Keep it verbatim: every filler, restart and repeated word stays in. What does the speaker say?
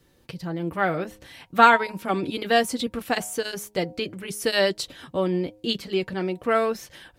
Italian growth, varying from university professors that did research on Italy economic growth